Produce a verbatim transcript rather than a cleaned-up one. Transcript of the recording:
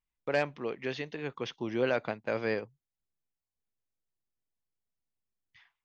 Por ejemplo, yo siento que Cosculluela canta feo.